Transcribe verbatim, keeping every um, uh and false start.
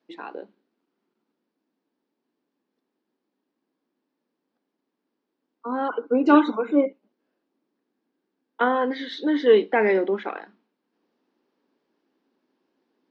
啥的。啊，没交什么税啊？那是那是大概有多少呀？